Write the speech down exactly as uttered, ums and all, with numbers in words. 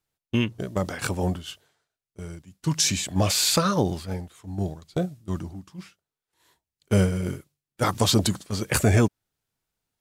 Hmm. Ja, waarbij gewoon dus uh, die Tutsis massaal zijn vermoord hè, door de Hutus. Uh, daar was natuurlijk was echt een heel